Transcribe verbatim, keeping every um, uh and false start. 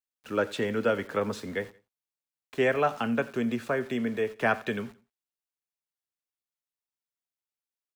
ചേനുത Wickremesinghe, Kerala under twenty five ടീമിന്റെ ക്യാപ്റ്റനും